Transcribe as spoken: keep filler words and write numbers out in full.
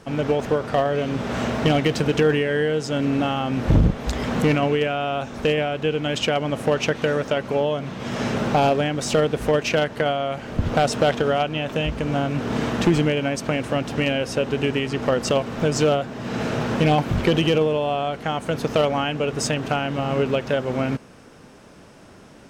Um, they both work hard and, you know, get to the dirty areas, and um, you know, we uh, they uh, did a nice job on the forecheck there with that goal, and uh, Lambus started the forecheck, uh, passed back to Rodney, I think, and then Tuesday made a nice play in front to me, and I just had to do the easy part. So it was, uh, you know, good to get a little uh, confidence with our line, but at the same time, uh, we'd like to have a win.